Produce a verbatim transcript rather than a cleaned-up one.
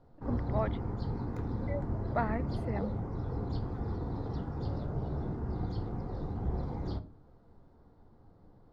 Como pode? Meu pai do céu.